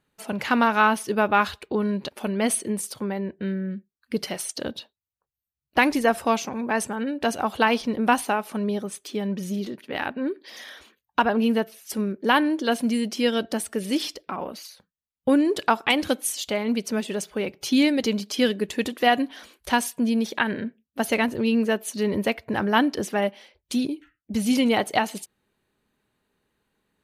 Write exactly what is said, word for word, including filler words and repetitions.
von Kameras überwacht und von Messinstrumenten getestet. Dank dieser Forschung weiß man, dass auch Leichen im Wasser von Meerestieren besiedelt werden. Aber im Gegensatz zum Land lassen diese Tiere das Gesicht aus. Und auch Eintrittsstellen, wie zum Beispiel das Projektil, mit dem die Tiere getötet werden, tasten die nicht an. Was ja ganz im Gegensatz zu den Insekten am Land ist, weil die besiedeln ja als erstes.